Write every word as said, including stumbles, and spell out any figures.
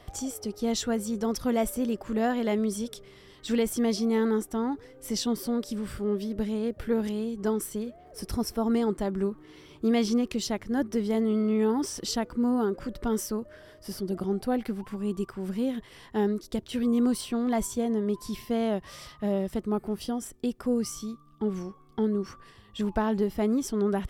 L'artiste qui a choisi d'entrelacer les couleurs et la musique, je vous laisse imaginer un instant ces chansons qui vous font vibrer, pleurer, danser, se transformer en tableau. Imaginez que chaque note devienne une nuance, chaque mot un coup de pinceau. Ce sont de grandes toiles que vous pourrez découvrir, euh, qui capturent une émotion, la sienne, mais qui fait, euh, faites-moi confiance, écho aussi en vous, en nous. Je vous parle de Fanny, son nom d'artiste.